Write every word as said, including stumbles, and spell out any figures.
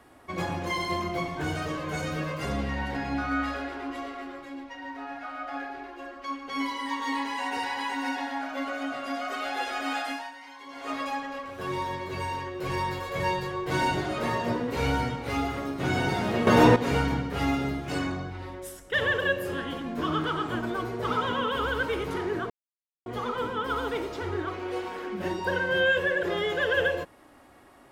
Mentre